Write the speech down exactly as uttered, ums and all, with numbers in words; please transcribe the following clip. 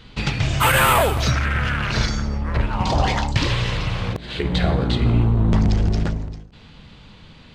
Oh no! Fatality.